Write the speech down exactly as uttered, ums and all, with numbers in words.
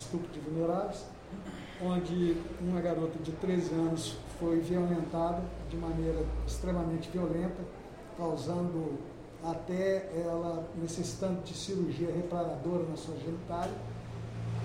estupro de vulneráveis, onde uma garota de treze anos foi violentada de maneira extremamente violenta, causando até ela necessitando de cirurgia reparadora na sua genitália.